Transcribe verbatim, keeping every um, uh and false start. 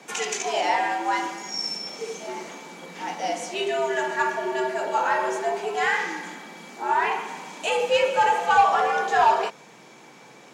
Yeah, and I went like this. You'd all look up and look at what I was looking at. Alright? If you've got a fault on your job,